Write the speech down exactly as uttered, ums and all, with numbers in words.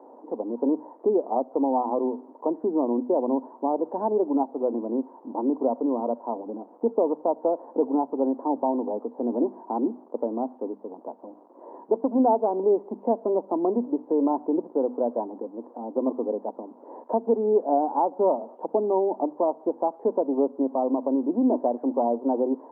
छ भन्ने पनि केही हदसम्म उहाँहरू कन्फ्युजमा हुनुहुन्छ या भनौँ उहाँहरूले कहाँनिर गुनासो गर्ने भने भन्ने कुरा पनि उहाँलाई थाहा हुँदैन। त्यस्तो अवस्था छ र गुनासो गर्ने ठाउँ पाउनु भएको छैन भने हामी तपाईँमा चौबिसै घन्टा छौँ। दर्शकवृन्द, आज हामीले शिक्षासँग सम्बन्धित विषयमा केन्द्रित गरेर कुराकानी गर्ने जमर्को गरेका छौँ। खास गरी आज छप्पन्नौं अन्तर्राष्ट्रिय साक्षरता दिवस नेपालमा पनि विभिन्न कार्यक्रमको आयोजना गरी